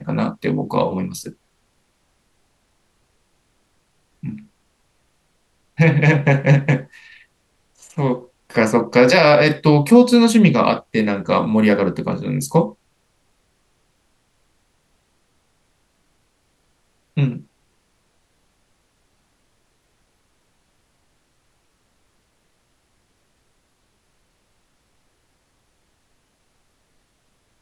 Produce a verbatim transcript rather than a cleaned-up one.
かなって僕は思います。うん。そっか、そっか。じゃあ、えっと、共通の趣味があってなんか盛り上がるって感じなんですか？うん。